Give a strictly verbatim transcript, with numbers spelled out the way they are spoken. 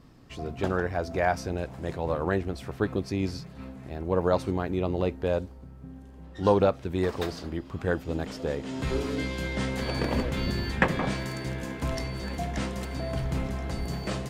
So the generator has gas in it, make all the arrangements for frequencies and whatever else we might need on the lake bed, load up the vehicles and be prepared for the next day.